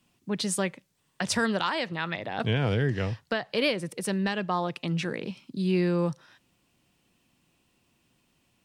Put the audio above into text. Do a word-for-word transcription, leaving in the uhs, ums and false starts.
which is like a term that I have now made up. Yeah, there you go. But it is. It's, it's a metabolic injury. You